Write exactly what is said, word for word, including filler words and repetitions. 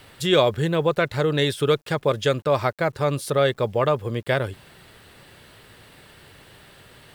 ଆଜି ଅଭିନବତାଠାରୁ ନେଇ ସୁରକ୍ଷା ପର୍ଯ୍ୟନ୍ତ ହାକାଥନ୍‌ସର ଏକ ବଡ଼ ଭୂମିକା ରହି